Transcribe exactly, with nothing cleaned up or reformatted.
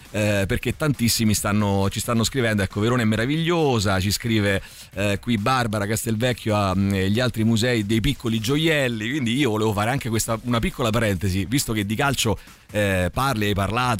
eh, perché tantissimi stanno, ci stanno scrivendo. Ecco, Verona è meravigliosa, ci scrive eh, qui Barbara, Castelvecchio ha eh, gli altri musei dei piccoli gioielli. Quindi io volevo fare anche questa una piccola parentesi, visto che di calcio eh, parli, hai parlato